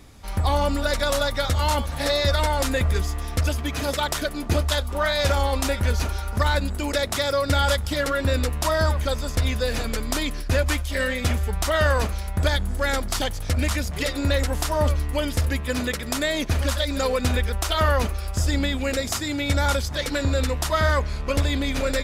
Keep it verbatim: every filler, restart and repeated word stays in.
Arm, leg, a leg, a arm, head on niggas. Just because I couldn't put that bread on niggas. Riding through that ghetto, not a caring in the world. Cause it's either him and me, they'll be carrying you for barrel. Background checks, niggas getting they referrals. Wouldn't speak a nigga name, cause they know a nigga thorough. See me when they see me, not a statement in the world. Believe me when they